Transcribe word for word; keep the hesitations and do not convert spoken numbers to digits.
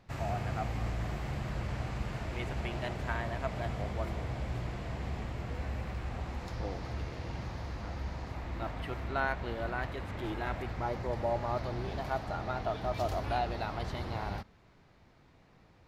ก่อนนะครับมีสปริงกันคายนะครับการหัวบนโอ้กับชุดลากเรือลากเจ็ตสกีลากบิ๊กไบค์ตัวบอลเมาส์ตัวนี้นะครับสามารถถอดเข้าถอดออกได้เวลาไม่ใช้งาน